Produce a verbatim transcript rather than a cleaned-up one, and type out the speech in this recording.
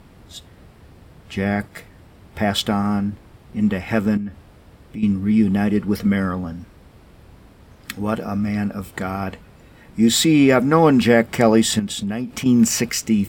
Jack passed on into heaven, being reunited with Marilyn. What a man of God. You see, I've known Jack Kelly since nineteen sixty-three.